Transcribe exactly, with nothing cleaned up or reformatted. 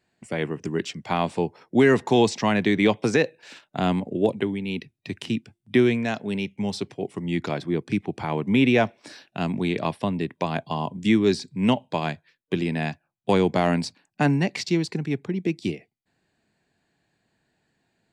in favor of the rich and powerful. We're, of course, trying to do the opposite. Um, what do we need to keep doing that? We need more support from you guys. We are people-powered media. Um, we are funded by our viewers, not by billionaire oil barons. And next year is going to be a pretty big year.